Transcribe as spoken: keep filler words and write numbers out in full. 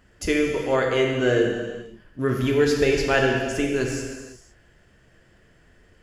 tube or in the reviewer space might have seen this